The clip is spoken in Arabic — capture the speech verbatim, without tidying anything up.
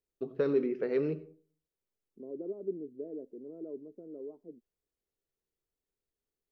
مهتم بيه، فاهمني؟ ما هو ده بقى بالنسبة لك، انما لو مثلا لو واحد